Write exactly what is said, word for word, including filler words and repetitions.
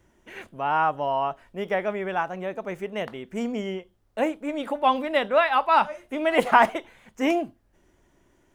บ้าบอนี่แกก็มีเวลาตั้งเยอะก็ไปฟิตเนสดิพี่มีเอ้ยพี่มีคูปองฟิตเนสด้วยเอาป่ะพี่ไม่ได้ใช้จริง